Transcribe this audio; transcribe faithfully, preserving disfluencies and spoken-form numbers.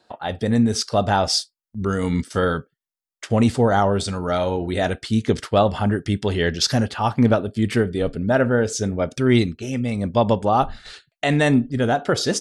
I've been in this Clubhouse room for twenty-four hours in a row. We had a peak of twelve hundred people here just kind of talking about the future of the open metaverse and Web three and gaming and blah, blah, blah. And then, you know, that persists.